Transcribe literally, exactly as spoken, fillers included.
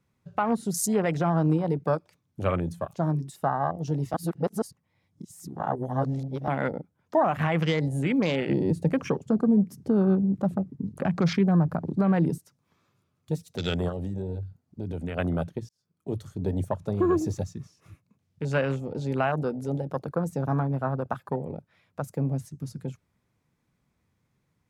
Je pense aussi avec Jean-René à l'époque. Jean-René Dufort. Jean-René Dufort. Je l'ai fait. Wow, un, pas un rêve réalisé, mais c'était quelque chose. C'était comme une petite euh, affaire à cocher dans ma, dans ma liste. Qu'est-ce qui t'a donné envie de, de devenir animatrice, outre Denis Fortin et le six à six? J'ai, j'ai l'air de dire n'importe quoi, mais c'est vraiment une erreur de parcours. Là, parce que moi, c'est pas ça que je